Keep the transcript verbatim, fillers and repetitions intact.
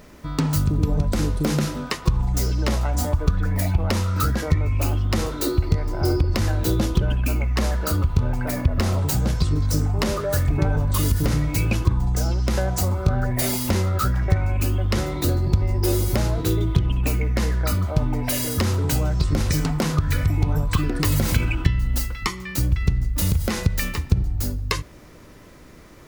Do what you do. You know I never do twice. You don't know bastard. Looking at the sky on the track on the bed on the track on the road. Do what you do. Do what you do. Don't step on line and kill the time in the brain that you need a light. But they take up all mistakes. Do what you do. Do what you do.